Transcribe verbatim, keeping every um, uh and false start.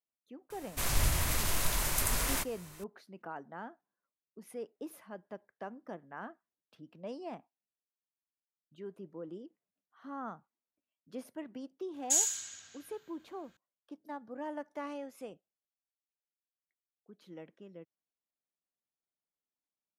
क्यों करें? किसी के नुक्स निकालना, उसे इस हद तक तंग करना ठीक नहीं है। ज्योति बोली, हाँ, जिस पर बीतती है उसे पूछो कितना बुरा लगता है उसे। कुछ लड़के लड़